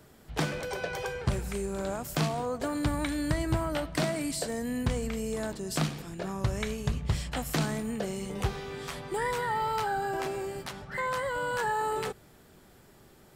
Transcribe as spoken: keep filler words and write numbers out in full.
Everywhere I fall, don't know name or location. Maybe I'll just find my way, I'll find it. No.